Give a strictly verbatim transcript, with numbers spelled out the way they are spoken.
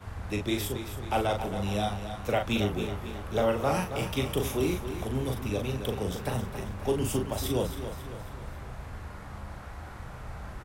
de pesos a la comunidad Trapilhue. La verdad es que esto fue con un hostigamiento constante, con usurpación.